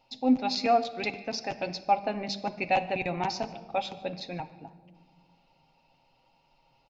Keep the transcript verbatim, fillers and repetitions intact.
És puntuació als projectes que transporten més quantitat de biomassa per cost subvencionable.